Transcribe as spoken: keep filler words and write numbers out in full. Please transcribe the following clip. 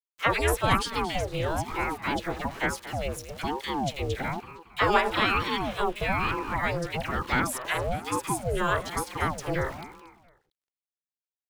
Having a selection of these meals are much of your best foods with a game changer. Our Wi-Fi can help you in going to become the best, and this is not just about dinner.